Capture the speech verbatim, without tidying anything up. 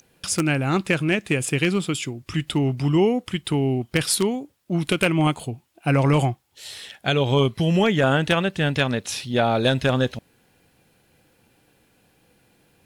personnel à Internet et à ses réseaux sociaux? Plutôt boulot, plutôt perso ou totalement accro? Alors Laurent. Alors euh, pour moi, il y a Internet et Internet. Il y a l'Internet